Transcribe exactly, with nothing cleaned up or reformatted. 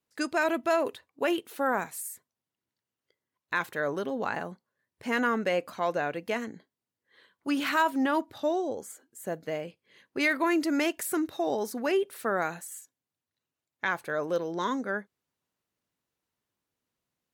Scoop out a boat. Wait for us." After a little while, Panombé called out again. "We have no poles," said they. "We are going to make some poles. Wait for us." After a little longer,